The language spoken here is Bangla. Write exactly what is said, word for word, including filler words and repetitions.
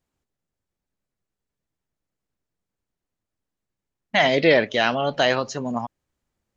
হ্যাঁ, এটাই আর কি, আমারও তাই হচ্ছে মনে হয়।